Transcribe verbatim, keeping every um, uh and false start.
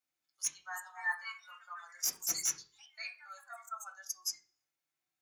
उसके बाद हमें आता है income from other sources, right, तो इनकम फ्रॉम अदर सोर्सेज